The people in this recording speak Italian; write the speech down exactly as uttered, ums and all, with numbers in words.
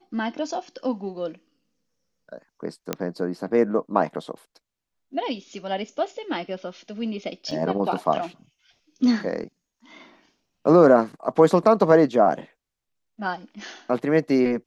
Microsoft o Google? Eh, questo penso di saperlo, Microsoft. Bravissimo, la risposta è Microsoft, quindi sei cinque Era a molto quattro. facile. Ok. Allora, puoi soltanto pareggiare, Vai. altrimenti